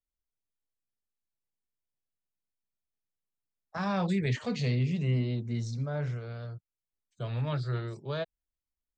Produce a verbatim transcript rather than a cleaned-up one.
Ah oui, mais je crois que j'avais vu des, des images. Euh, à un moment, je. Ouais.